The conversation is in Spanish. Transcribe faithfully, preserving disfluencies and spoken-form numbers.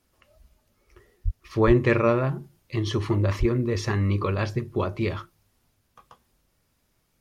Fue enterrada en su fundación de San Nicolás de Poitiers.